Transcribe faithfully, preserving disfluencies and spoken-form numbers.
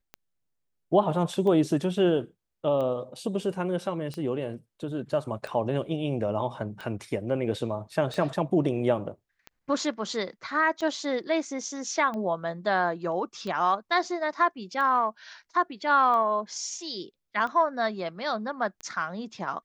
我好像吃过一次，就是呃，是不是它那个上面是有点就是叫什么烤的那种硬硬的，然后很很甜的那个是吗？像像像布丁一样的。不是不是，它就是类似是像我们的油条，但是呢，它比较它比较细，然后呢也没有那么长一条，